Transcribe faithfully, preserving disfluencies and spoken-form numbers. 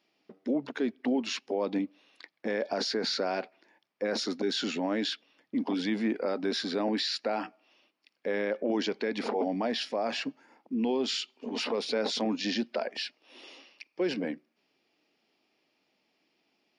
pública e todos podem é, acessar essas decisões. Inclusive, a decisão está é, hoje até de forma mais fácil, nos, os processos são digitais. Pois bem,